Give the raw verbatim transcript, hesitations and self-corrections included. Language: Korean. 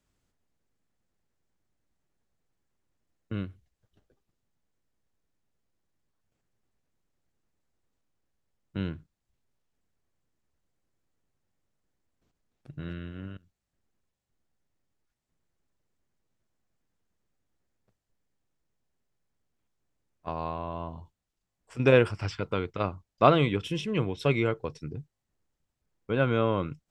음. 음. 음. 아, 군대를 가- 다시 갔다 오겠다. 나는 여친 십 년 못 사귀게 할 것 같은데. 왜냐면